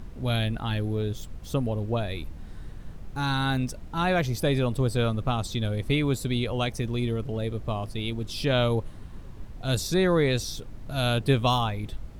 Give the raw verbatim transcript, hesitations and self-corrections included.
when I was somewhat away. And I've actually stated on Twitter in the past, you know, if he was to be elected leader of the Labour Party, it would show a serious uh, divide